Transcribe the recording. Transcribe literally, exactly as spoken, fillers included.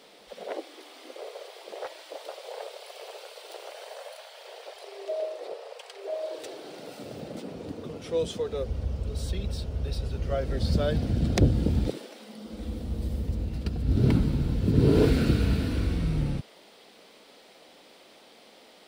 Controls for the, the seats. This is the driver's side.